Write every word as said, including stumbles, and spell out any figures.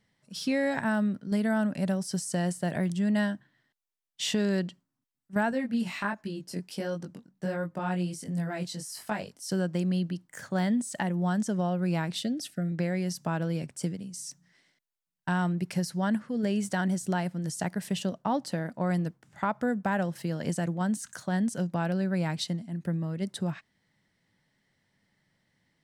Here, um, later on, it also says that Arjuna should rather be happy to kill the, their bodies in the righteous fight so that they may be cleansed at once of all reactions from various bodily activities. Um, because one who lays down his life on the sacrificial altar or in the proper battlefield is at once cleansed of bodily reaction and promoted to a